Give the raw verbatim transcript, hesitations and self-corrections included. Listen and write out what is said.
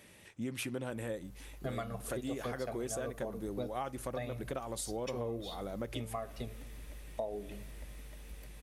يمشي منها نهائي. فدي حاجه كويسه يعني. كان وقعد يفرجنا قبل كده على صورها وعلى اماكن